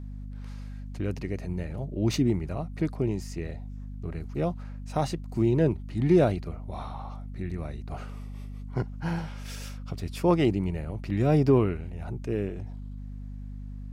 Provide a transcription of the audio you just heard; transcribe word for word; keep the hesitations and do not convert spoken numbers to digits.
들려드리게 됐네요. 오십 위입니다. 필 콜린스의 노래고요. 사십구 위는 빌리 아이돌. 와, 빌리 아이돌. 갑자기 추억의 이름이네요. 빌리 아이돌. 한때